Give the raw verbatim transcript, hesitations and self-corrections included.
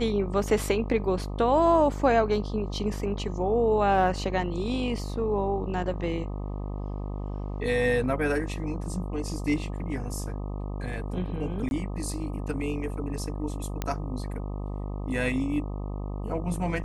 assim, você sempre gostou? Ou foi alguém que te incentivou a chegar nisso? Ou nada a ver? É, na verdade, eu tive muitas influências desde criança, é, tanto com Uhum. clipes e, e também minha família sempre gostou de escutar música. E aí, em alguns momentos